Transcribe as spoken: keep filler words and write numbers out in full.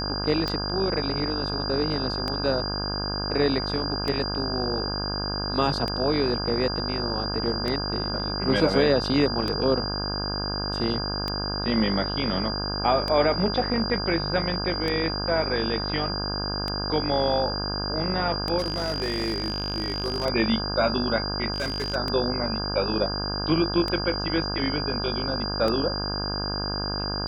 Bukele se pudo reelegir una segunda vez y en la segunda reelección Bukele tuvo más apoyo del que había tenido anteriormente. Incluso fue vez. así demoledor. Sí. Sí, me imagino, ¿no? Ahora, mucha gente precisamente ve esta reelección como una forma de, de, de dictadura, que está empezando una dictadura. ¿Tú, ¿Tú te percibes que vives dentro de una dictadura?